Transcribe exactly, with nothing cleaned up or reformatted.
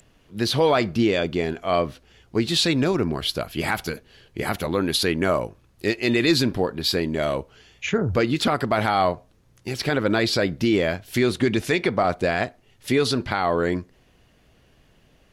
this whole idea again of, well, you just say no to more stuff. You have to, you have to learn to say no. And it is important to say no. Sure. But you talk about how it's kind of a nice idea, feels good to think about that, feels empowering.